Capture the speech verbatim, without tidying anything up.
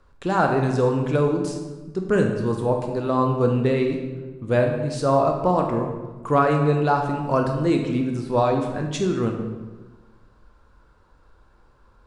Clad in his own clothes, the prince was walking along one day when he saw a potter crying and laughing alternately with his wife and children.